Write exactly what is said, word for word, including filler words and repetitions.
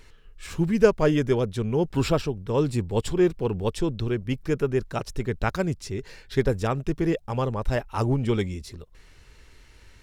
সুবিধা পাইয়ে দেওয়ার জন্য প্রশাসক দল যে বছরের পর বছর ধরে বিক্রেতাদের কাছ থেকে টাকা নিচ্ছে সেটা জানতে পেরে আমার মাথায় আগুন জ্বলে গিয়েছিল।